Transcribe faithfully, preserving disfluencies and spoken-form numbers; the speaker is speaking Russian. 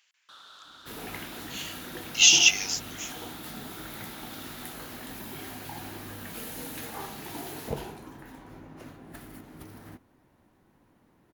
исчезнув.